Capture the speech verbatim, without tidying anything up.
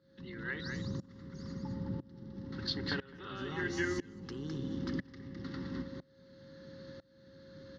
You right? Right. Like some kind of, uh, you're new.